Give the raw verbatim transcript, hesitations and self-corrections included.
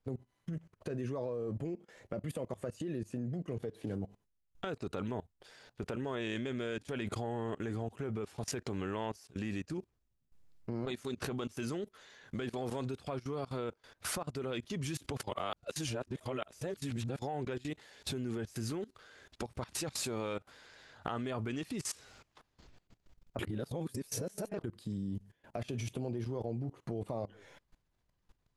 Donc plus tu as des joueurs euh, bons, bah, plus c'est encore facile et c'est une boucle en fait finalement. Ouais, totalement. Totalement. Et même, euh, tu vois, les grands, les grands clubs français comme Lens, Lille et tout, mmh. quand ils font une très bonne saison, bah, ils vont vendre deux trois joueurs euh, phares de leur équipe juste pour ah, j'ai hâte de prendre la scène, je vais vraiment engager sur une nouvelle saison pour partir sur euh, un meilleur bénéfice. Alors, il a ça, ça, c'est un club qui achète justement des joueurs en boucle pour, enfin,